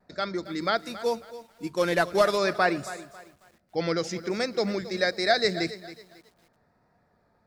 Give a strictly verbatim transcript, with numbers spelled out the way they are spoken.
el cambio climático y con el Acuerdo de París, como los instrumentos multilaterales